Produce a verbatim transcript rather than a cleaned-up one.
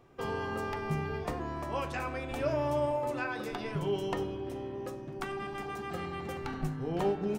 Oh, Jamini, oh, la ye ye oh. Oh,